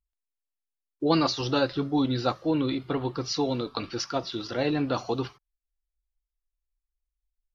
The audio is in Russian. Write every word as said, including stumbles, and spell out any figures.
Он осуждает любую незаконную и провокационную конфискацию Израилем доходов